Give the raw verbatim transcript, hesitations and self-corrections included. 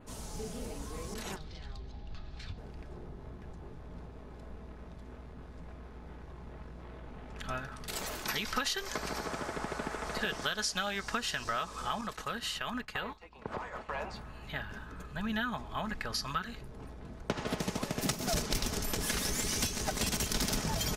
Beginning ring countdown. Uh, are you pushing? Dude, let us know you're pushing, bro. I want to push. I want to kill. Taking fire, friends. Yeah, let me know. I want to kill somebody.